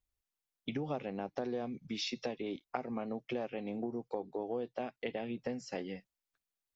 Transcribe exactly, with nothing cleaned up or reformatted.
Hirugarren atalean bisitariei arma nuklearren inguruko gogoeta eragiten zaie.